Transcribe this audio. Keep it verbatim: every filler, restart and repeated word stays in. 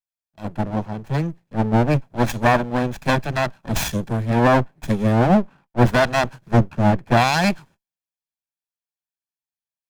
Uh, Good Will Hunting, your movie, was Robin Williams' character not a superhero to you? Was that not the good guy?